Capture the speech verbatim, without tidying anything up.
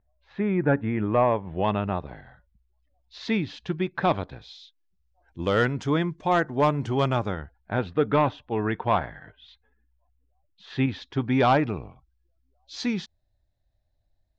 See that ye love one another. Cease to be covetous. Learn to impart one to another, as the gospel requires. Cease to be idle. Cease